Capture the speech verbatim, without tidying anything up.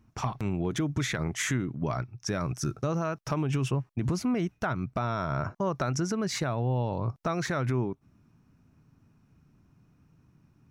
怕，嗯，我就不想去玩这样子。然后他他们就说你不是没胆吧？哦，胆子这么小哦。当下就